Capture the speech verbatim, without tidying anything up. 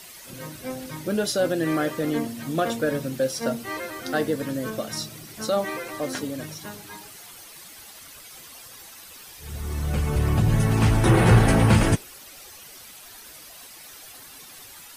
Windows seven, in my opinion, much better than Vista. I give it an A plus. So, I'll see you next time.